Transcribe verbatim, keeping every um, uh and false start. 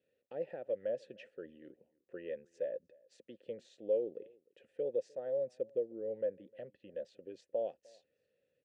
"I have a message for you," Brienne said, speaking slowly to fill the silence of the room and the emptiness of his thoughts.